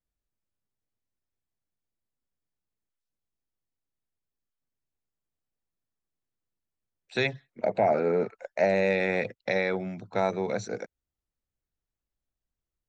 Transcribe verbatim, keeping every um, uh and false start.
Sim, opá, eh, é, é um bocado.